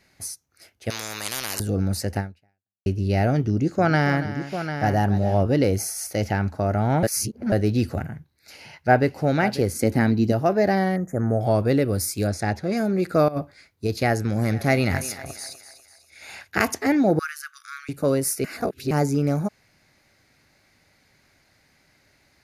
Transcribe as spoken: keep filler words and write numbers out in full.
است که مؤمنان از ظلم و ستم دیگران دوری کنند و در مقابل ستمکاران ایستادگی کنند و به کمک ستم دیده ها برند که مقابله با سیاست های آمریکا یکی از مهمترین اصلاست. قطعا مبارزه با آمریکا و استحکام هزینه ها